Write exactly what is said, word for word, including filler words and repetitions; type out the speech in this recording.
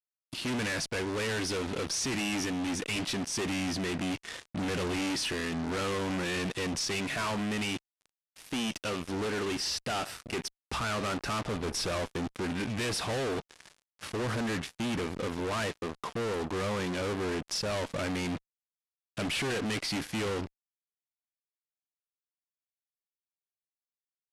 human aspect, layers of, of cities and these ancient cities, maybe Middle East or in Rome, and, and seeing how many feet of literally stuff gets piled on top of itself, and for th- this whole four hundred feet of, of life, of coral growing over itself, I mean, I'm sure it makes you feel